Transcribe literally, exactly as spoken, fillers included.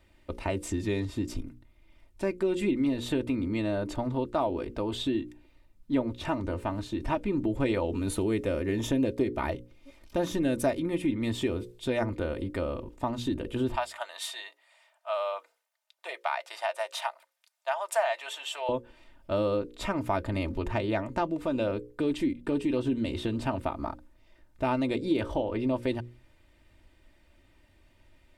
台词这件事情，在歌剧里面的设定里面呢，从头到尾都是用唱的方式，它并不会有我们所谓的人声的对白。但是呢，在音乐剧里面是有这样的一个方式的，就是它可能是呃对白，接下来再唱，然后再来就是说，呃，唱法可能也不太一样。大部分的歌剧，歌剧都是美声唱法嘛，大家那个夜后一定都非常。